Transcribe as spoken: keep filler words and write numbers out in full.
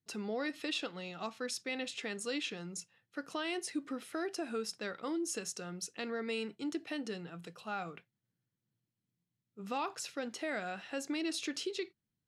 to more efficiently offer Spanish translations for clients who prefer to host their own systems and remain independent of the cloud. Vox Frontera has made a strategic